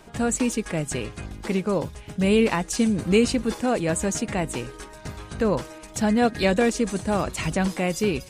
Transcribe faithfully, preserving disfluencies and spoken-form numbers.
부터 세 시까지, 그리고 매일 아침 네 시부터 여섯 시까지, 또 저녁 여덟 시부터 자정까지